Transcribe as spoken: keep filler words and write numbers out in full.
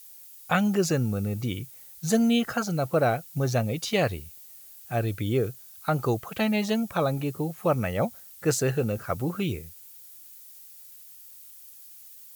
आं गोजोन मोनो दि जोंनि खाजोनाफोरा मोजाङै थियारि, आरो बेयो आंखौ फोथायनायजों फालांगिखौ फुवारनायाव गोसो होनो खाबु होयो।